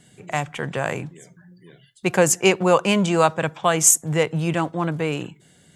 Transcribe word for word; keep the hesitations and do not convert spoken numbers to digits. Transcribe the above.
after day, yeah. Yeah. because it will end you up at a place that you don't want to be.